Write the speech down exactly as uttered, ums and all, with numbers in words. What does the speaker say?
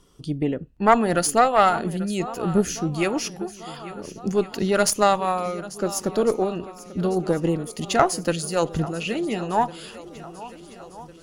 гибели. Мама Ярослава винит бывшую девушку, вот Ярослава, с которой он долгое время встречался, даже сделал предложение, но